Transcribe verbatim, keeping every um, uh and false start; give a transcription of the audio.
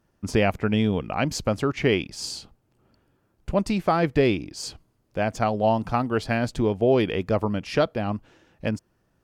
Wednesday afternoon. I'm Spencer Chase. twenty-five days. That's how long Congress has to avoid a government shutdown and